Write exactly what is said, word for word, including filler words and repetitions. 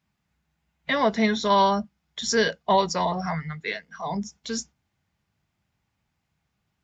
因为我听说就是欧洲他们那边好像就是